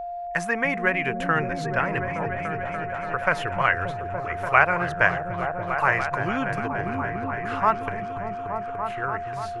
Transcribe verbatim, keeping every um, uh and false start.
As they made ready to turn this dynamite, Professor Myers lay flat on his back, eyes glued to the window, confident, curious.